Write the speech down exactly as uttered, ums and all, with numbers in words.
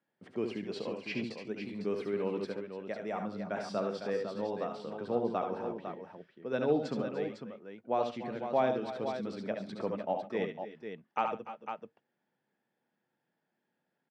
go through the sort of cheat that you can go through in order to get the Amazon bestseller status and all of that stuff, because all of that will help you. But then ultimately, whilst you can acquire those customers and get them to come and opt in, at the, at the